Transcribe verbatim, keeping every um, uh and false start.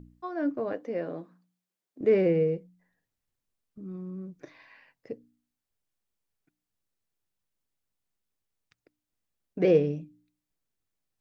서운할 것 같아요. 네. 음. 그 네.